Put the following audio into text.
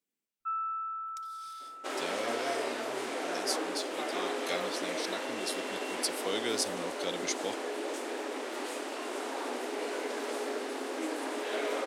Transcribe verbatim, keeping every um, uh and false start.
Dann lass uns heute gar nicht lang schnacken. Das wird eine kurze Folge, das haben wir auch gerade besprochen.